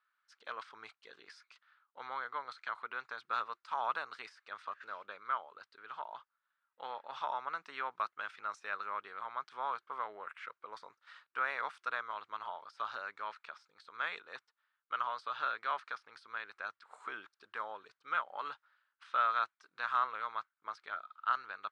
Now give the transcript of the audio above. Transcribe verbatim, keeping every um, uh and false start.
eller för mycket risk. Och många gånger så kanske du inte ens behöver ta den risken för att nå det målet du vill ha. Och, och har man inte jobbat med finansiell rådgivning, har man inte varit på vår workshop eller sånt, då är ofta det målet man har så hög avkastning som möjligt. Men att ha en så hög avkastning som möjligt är ett sjukt dåligt mål. För att det handlar ju om att man ska använda